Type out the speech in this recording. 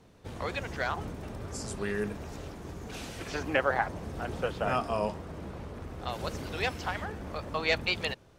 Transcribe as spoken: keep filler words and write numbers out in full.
Are we gonna drown? This is weird. This has never happened. I'm so sorry. Uh oh. Oh, what's? Do we have a timer? Oh, we have eight minutes.